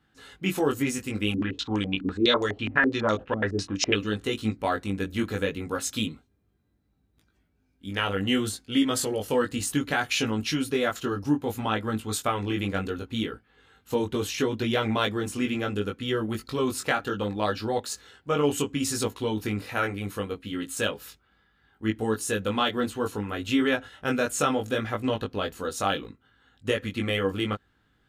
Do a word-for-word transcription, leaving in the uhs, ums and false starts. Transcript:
before visiting the English school in Nicosia, where he handed out prizes to children taking part in the Duke of Edinburgh scheme. In other news, Limassol authorities took action on Tuesday after a group of migrants was found living under the pier. Photos showed the young migrants living under the pier with clothes scattered on large rocks, but also pieces of clothing hanging from the pier itself. Reports said the migrants were from Nigeria and that some of them have not applied for asylum. Deputy Mayor of Lima